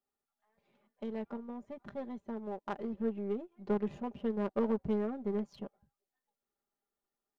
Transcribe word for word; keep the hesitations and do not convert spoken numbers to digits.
Elle a commencé très récemment à évoluer dans le championnat européen des nations.